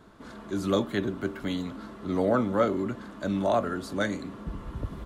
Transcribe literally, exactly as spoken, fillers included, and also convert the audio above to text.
is located between Lorne Road and Lauders Lane.